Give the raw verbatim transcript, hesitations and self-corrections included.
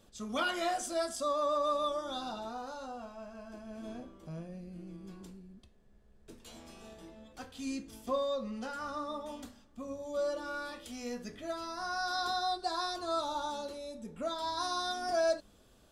So I guess that's alright. I keep falling down, but when I hit the ground, I know I'll hit the ground.